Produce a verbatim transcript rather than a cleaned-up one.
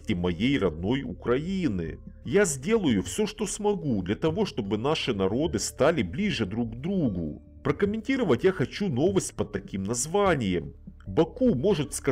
моей родной Украины. Я сделаю все, что смогу для того, чтобы наши народы стали ближе друг к другу. Прокомментировать я хочу новость под таким названием. Баку может сказать